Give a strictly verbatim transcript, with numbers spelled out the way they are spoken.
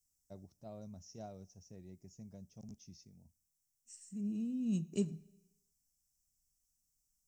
ha gustado demasiado esa serie, que se enganchó muchísimo. Sí, eh,